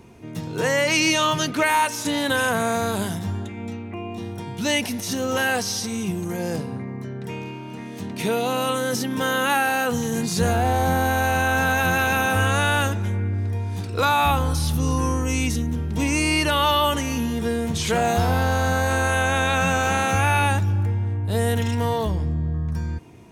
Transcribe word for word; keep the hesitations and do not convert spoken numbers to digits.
Lay on the grass and I blink until I see red. Colors in my eyelids. I'm lost for a reason we don't even try.